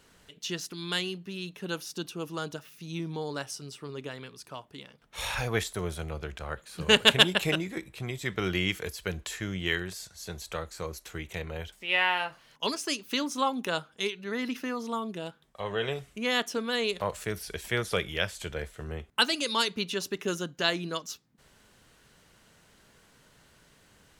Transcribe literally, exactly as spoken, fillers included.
It just maybe could have stood to have learned a few more lessons from the game it was copying. I wish there was another Dark Souls. Can you can you can you two believe it's been two years since Dark Souls three came out? Yeah. Honestly, it feels longer. It really feels longer. Oh, really? Yeah, to me. Oh, it feels it feels like yesterday for me. I think it might be just because a day not